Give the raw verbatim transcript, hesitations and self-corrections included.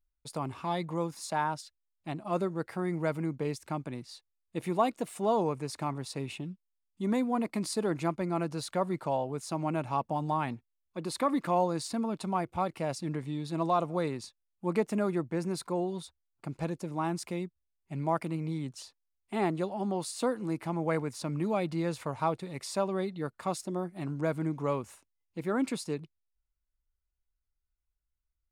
focused on high-growth SaaS and other recurring revenue-based companies. If you like the flow of this conversation, you may want to consider jumping on a discovery call with someone at Hop Online. A discovery call is similar to my podcast interviews in a lot of ways. We'll get to know your business goals, competitive landscape, and marketing needs. And you'll almost certainly come away with some new ideas for how to accelerate your customer and revenue growth. If you're interested,